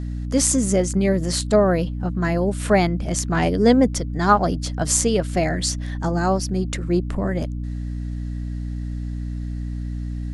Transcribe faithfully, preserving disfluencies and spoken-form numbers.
This is as near the story of my old friend as my limited knowledge of sea affairs allows me to report it.